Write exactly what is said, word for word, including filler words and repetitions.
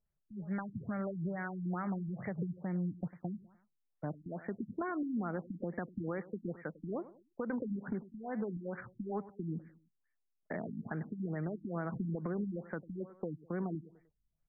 אז מה הטכנולוגיה, מה המערכת בעצם עושה? והמערכת בכלל, מערכת הייתה פורצת לשתיות, קודם כל מוכניסו את זה דרך פורטקינוס. אנחנו באמת, אנחנו מדברים על לשתיות עשרים אלף